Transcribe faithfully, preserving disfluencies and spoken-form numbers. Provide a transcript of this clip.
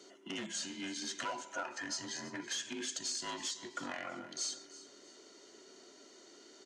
Lucy uses golf practice as an excuse to search the grounds.